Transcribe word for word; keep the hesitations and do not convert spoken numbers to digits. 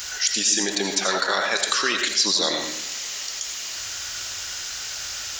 stieß sie mit dem Tanker Head Creek zusammen.